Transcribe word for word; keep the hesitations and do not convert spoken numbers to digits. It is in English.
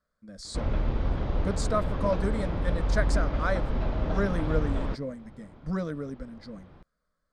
this. So good stuff for Call of Duty, and, and it checks out. I have really, really enjoying the game. Really, really been enjoying it.